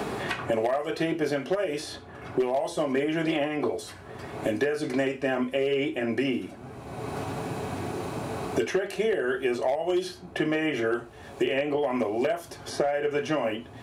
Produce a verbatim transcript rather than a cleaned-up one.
And while the tape is in place, we'll also measure the angles and designate them A and B. The trick here is always to measure the angle on the left side of the joint